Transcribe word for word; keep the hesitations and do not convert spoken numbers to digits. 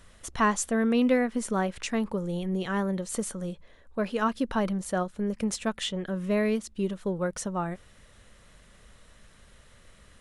passed the remainder of his life tranquilly in the island of Sicily, where he occupied himself in the construction of various beautiful works of art.